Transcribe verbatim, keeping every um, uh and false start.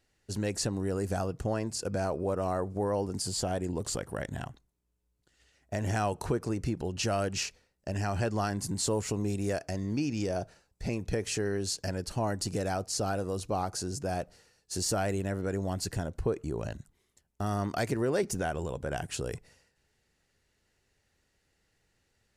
make some really valid points about what our world and society looks like right now, and how quickly people judge, and how headlines and social media and media paint pictures, and it's hard to get outside of those boxes that society and everybody wants to kind of put you in. Um, I could relate to that a little bit, actually.